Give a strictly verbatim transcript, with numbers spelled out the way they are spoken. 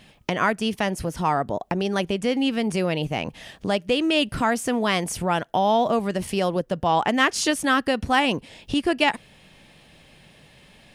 And our defense was horrible. I mean, like, they didn't even do anything. Like, they made Carson Wentz run all over the field with the ball. And that's just not good playing. He could get...